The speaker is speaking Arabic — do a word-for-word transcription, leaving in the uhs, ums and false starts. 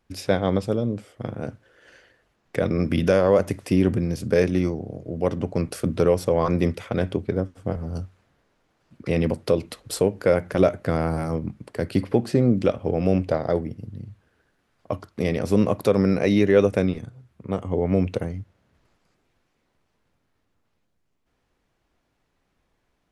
ساعة مثلا، فكان بيضيع وقت كتير بالنسبة لي، و- وبرضه كنت في الدراسة وعندي امتحانات وكده، ف يعني بطلت. بس هو ك... كلا ك... ككيك بوكسينج، لا هو ممتع أوي يعني. أك... يعني أظن أكتر من أي رياضة تانية. لا هو ممتع يعني.